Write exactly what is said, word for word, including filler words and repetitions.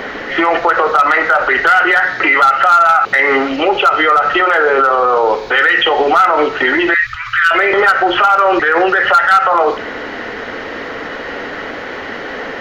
fue totalmente arbitraria y basada en muchas violaciones de los derechos humanos y civiles. A mí me acusaron de un desacato a los